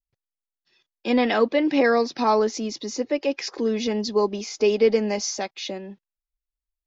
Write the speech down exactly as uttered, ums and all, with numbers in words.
In an open perils policy, specific exclusions will be stated in this section.